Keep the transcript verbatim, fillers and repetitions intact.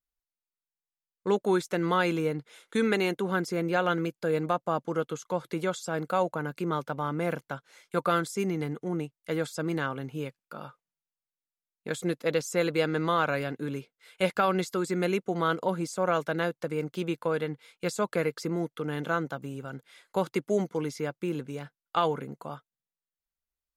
Lukuisten mailien, kymmenien tuhansien jalan mittojen vapaa pudotus kohti jossain kaukana kimaltavaa merta, joka on sininen uni ja jossa minä olen hiekkaa. Jos nyt edes selviämme maarajan yli, ehkä onnistuisimme lipumaan ohi soralta näyttävien kivikoiden ja sokeriksi muuttuneen rantaviivan, kohti pumpulisia pilviä, aurinkoa.